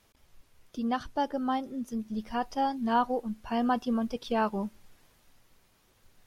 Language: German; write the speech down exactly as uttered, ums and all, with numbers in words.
Die Nachbargemeinden sind Licata, Naro und Palma di Montechiaro.